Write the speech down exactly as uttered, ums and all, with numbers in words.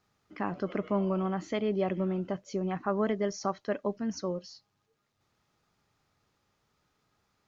Sul mercato propongono una serie di argomentazioni a favore del software open source.